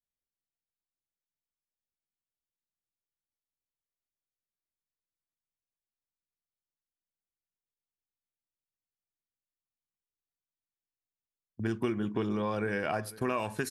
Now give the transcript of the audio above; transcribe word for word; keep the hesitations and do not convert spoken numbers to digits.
बिल्कुल बिल्कुल। और आज थोड़ा ऑफिस